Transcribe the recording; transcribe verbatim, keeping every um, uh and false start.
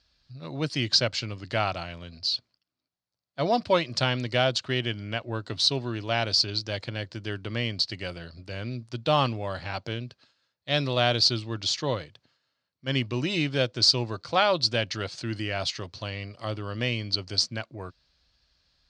with the exception of the God Islands. At one point in time, the gods created a network of silvery lattices that connected their domains together. Then the Dawn War happened, and the lattices were destroyed. Many believe that the silver clouds that drift through the astral plane are the remains of this network.